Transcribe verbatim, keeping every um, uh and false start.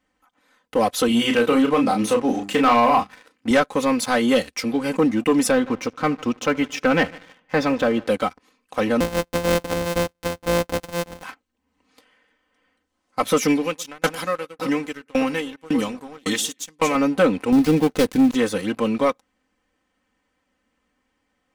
또 앞서 이 일에도 일본 남서부 오키나와와 미야코섬 사이에 중국 해군 유도미사일 구축함 두 척이 출현해 해상자위대가 관련 앞서 중국은 지난해 팔월에도 군용기를 동원해 일본 영공을 일시 침범하는 등 동중국해 등지에서 일본과